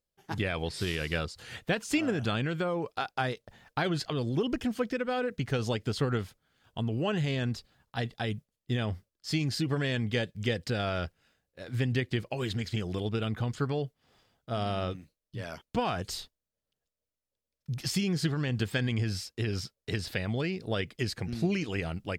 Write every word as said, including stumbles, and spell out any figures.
Yeah, we'll see, I guess. That scene uh, in the diner, though, I, I I was I was a little bit conflicted about it because, like, the sort of, on the one hand, I, I you know, seeing Superman get get uh, vindictive always makes me a little bit uncomfortable. Uh, mm, yeah. But seeing Superman defending his his his family, like, is completely mm. on like